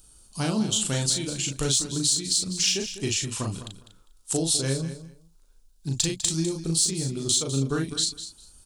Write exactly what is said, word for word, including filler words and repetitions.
I almost fancied I should presently see some ship issue from it, full sail, and take to the open sea under the southern breeze.